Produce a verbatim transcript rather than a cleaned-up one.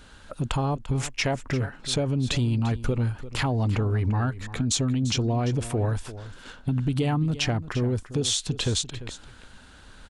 At the top of chapter seventeen, I put a calendar remark concerning July the fourth, and began the chapter with this statistic.